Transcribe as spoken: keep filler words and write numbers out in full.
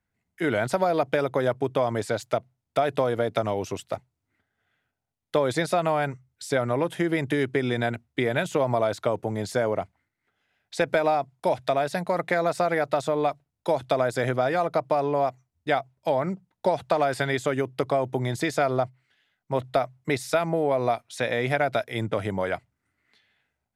yleensä vailla pelkoja putoamisesta tai toiveita noususta. Toisin sanoen, se on ollut hyvin tyypillinen pienen suomalaiskaupungin seura. Se pelaa kohtalaisen korkealla sarjatasolla kohtalaisen hyvää jalkapalloa ja on kohtalaisen iso juttu kaupungin sisällä, mutta missään muualla se ei herätä intohimoja.